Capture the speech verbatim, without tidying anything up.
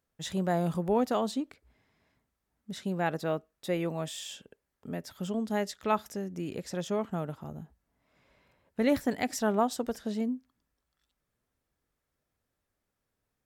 misschien bij hun geboorte al ziek. Misschien waren het wel twee jongens met gezondheidsklachten die extra zorg nodig hadden. Wellicht een extra last op het gezin.